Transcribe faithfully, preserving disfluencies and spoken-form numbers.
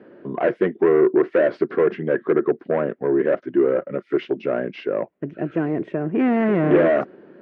I think we're we're fast approaching that critical point where we have to do a, an official giant show. A, a giant show. Yeah, yeah. Yeah.